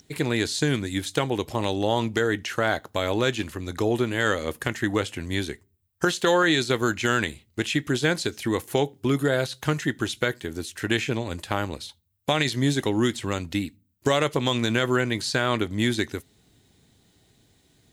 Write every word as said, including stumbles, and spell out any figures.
mistakenly assume that you've stumbled upon a long-buried track by a legend from the golden era of country western music. Her story is of her journey, but she presents it through a folk bluegrass country perspective that's traditional and timeless. Bonnie's musical roots run deep. Brought up among the never-ending sound of music that